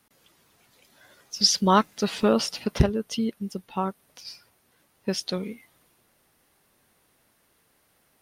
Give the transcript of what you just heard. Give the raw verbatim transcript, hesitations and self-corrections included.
This marked the first fatality in the park's history.